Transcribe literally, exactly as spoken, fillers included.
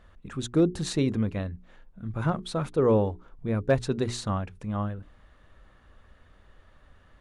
It was good to see them again, and perhaps after all we are better this side of the island.